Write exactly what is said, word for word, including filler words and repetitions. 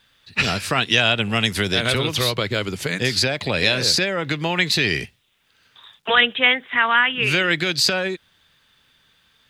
you know, front yard and running through their and tulips. And throw it back over the fence. Exactly. Yeah. Uh, Sarah, good morning to you. Morning, gents. How are you? Very good. So,